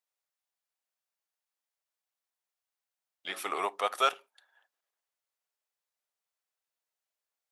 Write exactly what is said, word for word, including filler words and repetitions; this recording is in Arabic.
ليك في الاوروبا اكتر؟